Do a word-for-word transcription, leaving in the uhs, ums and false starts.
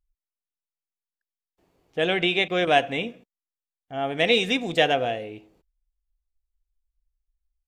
चलो ठीक है, कोई बात नहीं। हाँ मैंने इजी पूछा था भाई।